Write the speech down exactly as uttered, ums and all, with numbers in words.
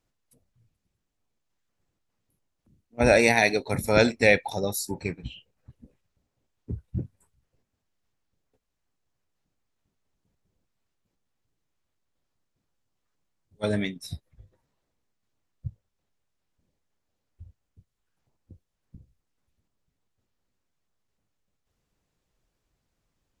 ولا اي حاجه، كارفاغال تعب خلاص وكبر. ولا مندي.